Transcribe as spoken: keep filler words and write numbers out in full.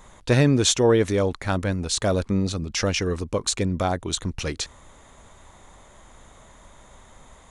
To him, the story of the old cabin, the skeletons, and the treasure of the buckskin bag was complete.